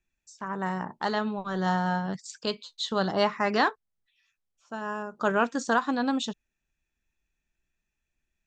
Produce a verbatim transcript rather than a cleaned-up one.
بس على قلم ولا سكتش ولا اي حاجة. فقررت الصراحة ان انا مش